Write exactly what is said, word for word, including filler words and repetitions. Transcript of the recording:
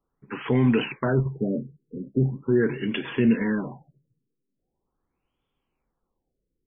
performed a spaceflight and disappeared into thin air.